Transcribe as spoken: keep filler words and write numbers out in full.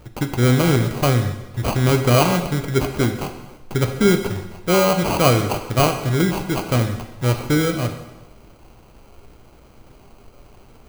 to keep their nose home and to no go out into the street, to the theatre, or other shows without the least disdain or fear of